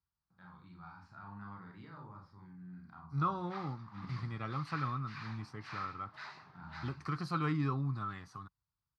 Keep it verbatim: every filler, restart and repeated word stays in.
¿Y vas a una barbería o vas a un, a un salón? No, en general a un salón, un unisex, la verdad. Ah. Creo que solo he ido una vez a una